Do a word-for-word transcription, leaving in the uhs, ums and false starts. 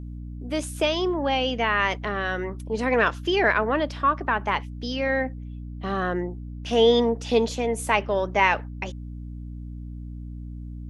the same way that um, you're talking about fear, I want to talk about that fear, um, pain, tension cycle that I